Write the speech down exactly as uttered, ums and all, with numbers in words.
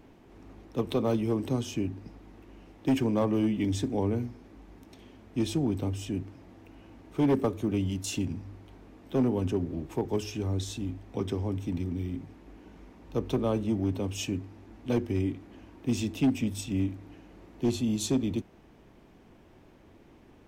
答得那向他說：你從哪裏認識我呢？耶穌回答說：斐理伯叫你以前，當你還在無花果樹下時，我就看見了你。答得那爾回答說：拉比，你是天主子，你是以色列的